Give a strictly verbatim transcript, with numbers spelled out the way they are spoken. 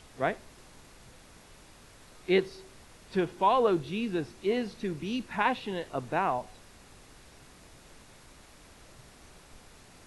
right? It's to follow Jesus is to be passionate about